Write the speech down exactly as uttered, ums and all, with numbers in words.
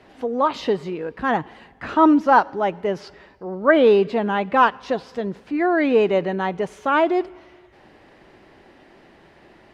flushes you. It kind of comes up like this rage, and I got just infuriated, and I decided